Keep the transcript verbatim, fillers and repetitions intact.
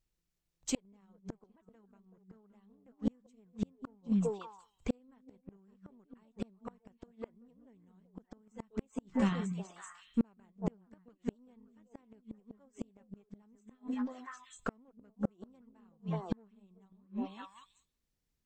Chuyện nào tôi cũng bắt đầu bằng một câu đáng được lưu truyền thiên cổ. Thế mà tuyệt đối không một ai thèm coi cả tôi lẫn những lời nói của tôi ra cái gì cả. Mà bạn tưởng các bậc vĩ nhân phát ra được những câu gì đặc biệt lắm sao? Có một bậc vĩ nhân bảo mùa hè nóng.